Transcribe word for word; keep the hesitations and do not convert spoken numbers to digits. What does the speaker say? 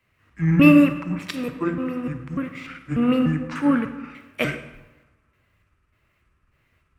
Mini poule, mini poule, mini poule.